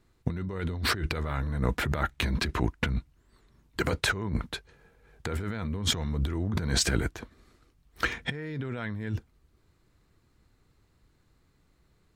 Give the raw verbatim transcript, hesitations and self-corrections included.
Och nu började hon skjuta vagnen upp för backen till porten. Det var tungt. Därför vände hon sig om och drog den istället. Hej då, Ragnhild.